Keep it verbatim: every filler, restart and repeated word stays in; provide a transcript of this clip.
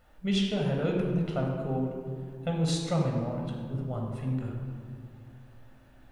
Mishka had opened the clavichord and was strumming on it with one finger.